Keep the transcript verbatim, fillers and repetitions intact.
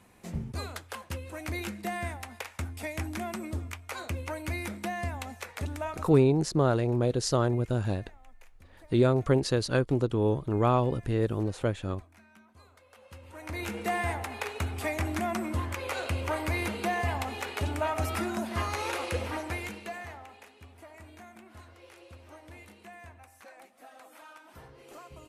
The queen, smiling, made a sign with her head. The young princess opened the door and Raoul appeared on the threshold.